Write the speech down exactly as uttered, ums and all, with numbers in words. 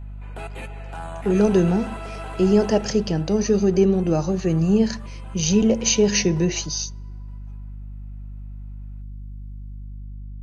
Le lendemain, ayant appris qu'un dangereux démon doit revenir, Giles cherche Buffy.